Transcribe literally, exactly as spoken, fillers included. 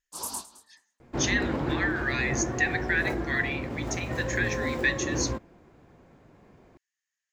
Jim Marurai's Democratic Party retained the Treasury benches.